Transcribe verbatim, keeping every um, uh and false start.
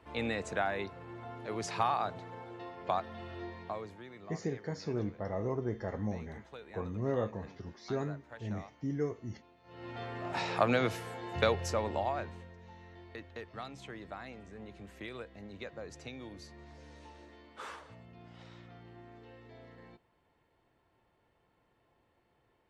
In there today, it was hard, but I was really lucky. Es el caso del Parador de Carmona, con nueva construcción en estilo histórico. I've never felt so alive. It, it runs through your veins and you can feel it and you get those tingles.